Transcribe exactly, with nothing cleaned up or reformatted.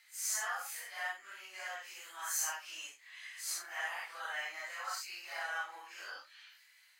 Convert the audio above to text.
South dan meninggal di rumah sakit. Sementara keduanya tewas di dalam mobil.